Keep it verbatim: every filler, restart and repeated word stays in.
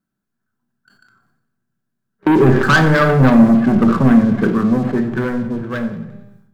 He is primarily known through the coins that were minted during his reign.